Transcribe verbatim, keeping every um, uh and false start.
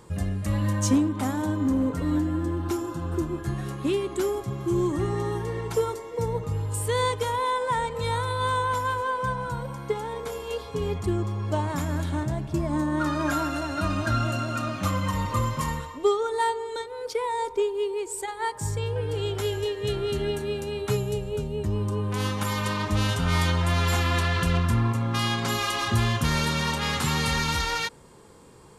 Cintamu untukku, hidupku untukmu, segalanya demi hidup bahagia. Bulan menjadi saksi,